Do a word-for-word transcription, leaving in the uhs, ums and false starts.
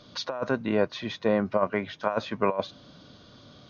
lidstaten die het systeem van registratiebelasting